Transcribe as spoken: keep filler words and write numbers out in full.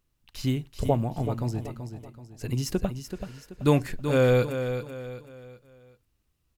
qui est trois mois en vacances d'été. Ça n'existe pas. Donc, euh, euh,